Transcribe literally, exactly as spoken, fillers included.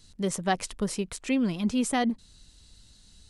This vexed Pussy extremely, and he said,